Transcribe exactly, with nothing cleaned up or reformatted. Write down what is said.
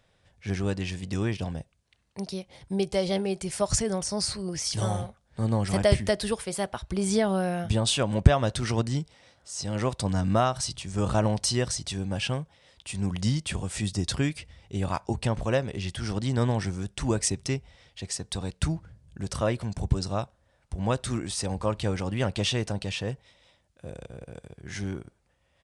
je jouais à des jeux vidéo et je dormais. Ok, mais t'as jamais été forcé dans le sens où si non, fin... non, non, j'aurais t'as, pu. T'as toujours fait ça par plaisir euh... Bien sûr, mon père m'a toujours dit, si un jour t'en as marre, si tu veux ralentir, si tu veux machin, tu nous le dis, tu refuses des trucs et il y aura aucun problème. Et j'ai toujours dit, non, non, je veux tout accepter, j'accepterai tout, le travail qu'on me proposera. Pour moi, tout, c'est encore le cas aujourd'hui, un cachet est un cachet. Euh, je,